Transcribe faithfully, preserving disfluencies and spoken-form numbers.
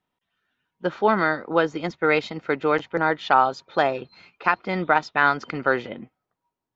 The former was the inspiration for George Bernard Shaw's play "Captain Brassbound's Conversion".